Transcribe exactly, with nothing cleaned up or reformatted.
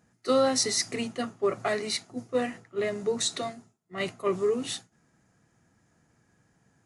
todas escritas por Alice Cooper, Glen Buxton, Michael Bruce